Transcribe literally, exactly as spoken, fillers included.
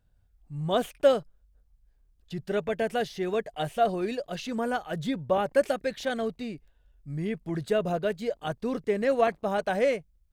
मस्त! चित्रपटाचा शेवट असा होईल अशी मला अजिबातच अपेक्षा नव्हती. मी पुढच्या भागाची आतुरतेने वाट पाहत आहे.